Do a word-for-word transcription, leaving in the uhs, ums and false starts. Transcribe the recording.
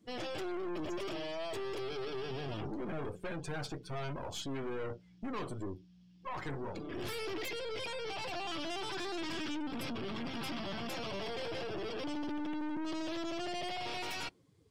We're going to have a fantastic time. I'll see you there. You know what to do. Rock and roll.